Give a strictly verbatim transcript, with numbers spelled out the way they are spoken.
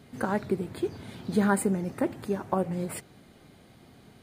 काट के देखिए यहाँ से मैंने कट किया और मैंने